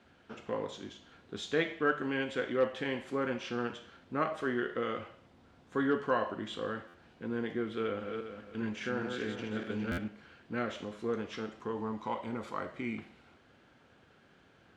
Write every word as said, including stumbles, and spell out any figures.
policies. The state recommends that you obtain flood insurance not for your uh, for your property, sorry, and then it gives a, an insurance agent at the National Flood Insurance Program called N F I P.